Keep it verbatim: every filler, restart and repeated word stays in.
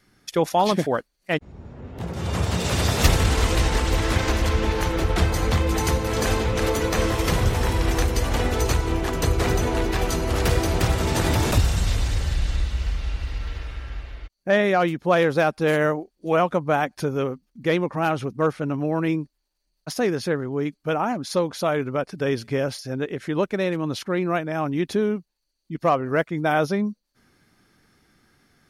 still falling for it. And hey, all you players out there, welcome back to the Game of Crimes with Murph in the Morning. I say this every week, but I am so excited about today's guest. And if you're looking at him on the screen right now on YouTube, you probably recognize him.